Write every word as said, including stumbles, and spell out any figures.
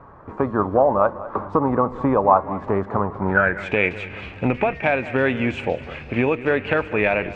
figured walnut, something you don't see a lot these days coming from the United States. And the butt pad is very useful. If you look very carefully at it,